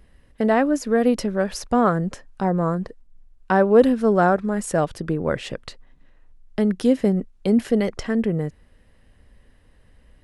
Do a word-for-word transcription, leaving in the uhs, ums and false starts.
And I was ready to respond, Armand. I would have allowed myself to be worshipped and given infinite tenderness.